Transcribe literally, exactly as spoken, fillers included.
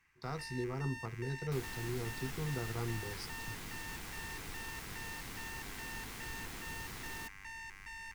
Els li varen permetre d'obtenir el títol de Gran Mestre.